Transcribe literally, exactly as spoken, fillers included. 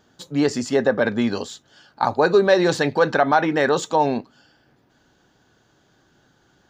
diecisiete perdidos. A juego y medio se encuentra Marineros con